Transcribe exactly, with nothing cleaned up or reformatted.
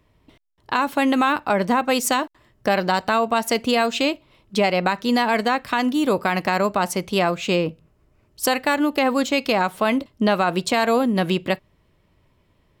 આ ફંડમાં અડધા પૈસા કરદાતાઓ પાસેથી આવશે, જ્યારે બાકીના અડધા ખાનગી રોકાણકારો પાસેથી આવશે. સરકારનું કહેવું છે કે આ ફંડ નવા વિચારો, નવી પ્રક્રિયા